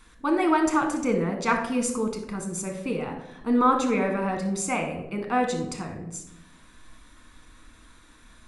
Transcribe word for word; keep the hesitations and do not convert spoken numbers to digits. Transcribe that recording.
When they went out to dinner, Jackie escorted Cousin Sophia, and Marjorie overheard him saying, in urgent tones,